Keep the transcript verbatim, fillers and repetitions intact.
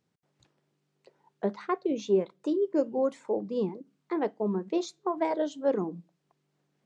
It hat ús hjir tige goed foldien en wy komme wist noch wer ris werom.